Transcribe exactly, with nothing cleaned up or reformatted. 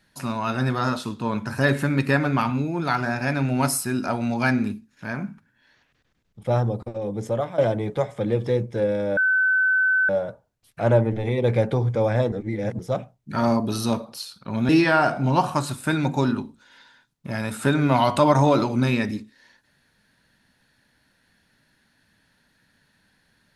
اصلا اغاني بقى سلطان، تخيل فيلم كامل معمول على اغاني ممثل او مغني، فاهم؟ فاهمك. اه بصراحة يعني تحفة اللي هي بتاعت أنا من غيرك تهت وهان بيها، يعني صح؟ اه بالظبط، اغنية ملخص الفيلم كله. يعني الفيلم يعتبر هو الاغنية دي.